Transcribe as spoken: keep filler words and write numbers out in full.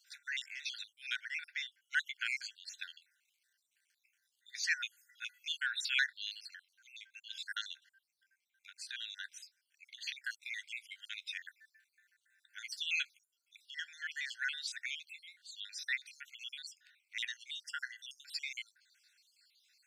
his abbreviation is never going to be recognizable still. You see the, the motorcycle balls or the balls are not, but still it's, you can grip them up if you want to. And still have a few more of these rounds to go. So let's stay to the bonus. And in the meantime, we'll see you.